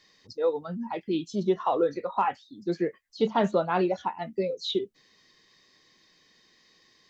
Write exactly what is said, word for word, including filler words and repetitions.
我觉得我们还可以继续讨论这个话题，就是去探索哪里的海岸更有趣。